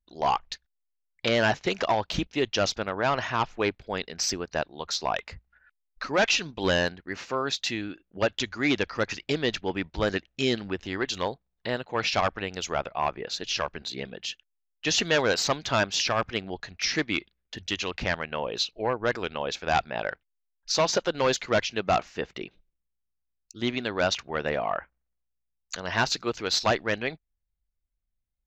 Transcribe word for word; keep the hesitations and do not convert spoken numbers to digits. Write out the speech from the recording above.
locked. And I think I'll keep the adjustment around halfway point and see what that looks like. Correction blend refers to what degree the corrected image will be blended in with the original, and of course sharpening is rather obvious. It sharpens the image. Just remember that sometimes sharpening will contribute to digital camera noise, or regular noise for that matter. So I'll set the noise correction to about fifty, leaving the rest where they are. And it has to go through a slight rendering.